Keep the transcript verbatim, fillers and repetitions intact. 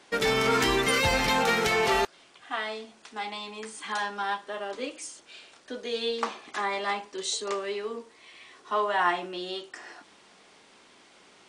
Hi, my name is Helen Marta Radix. Today I like to show you how I make